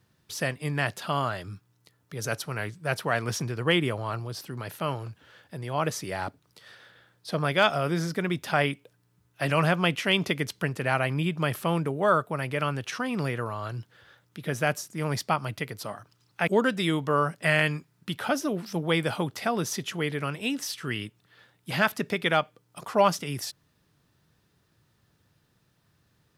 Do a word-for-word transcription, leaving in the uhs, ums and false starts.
sent in that time, because that's when I that's where I listened to the radio on, was through my phone and the Odyssey app. So I'm like, uh-oh, this is going to be tight. I don't have my train tickets printed out. I need my phone to work when I get on the train later on, because that's the only spot my tickets are. I ordered the Uber, and because of the way the hotel is situated on eighth Street, you have to pick it up across eighth Street.